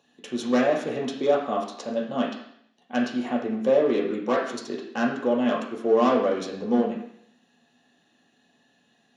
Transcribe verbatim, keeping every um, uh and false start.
It was rare for him to be up after ten at night, and he had invariably breakfasted and gone out before I rose in the morning.